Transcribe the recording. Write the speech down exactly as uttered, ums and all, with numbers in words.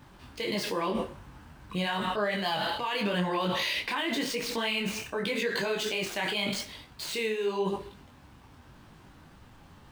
fitness world, you know, or in the bodybuilding world, kind of just explains or gives your coach a second to